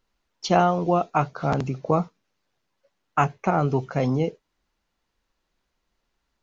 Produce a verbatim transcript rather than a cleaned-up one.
cyangwa akandikwa atandukanye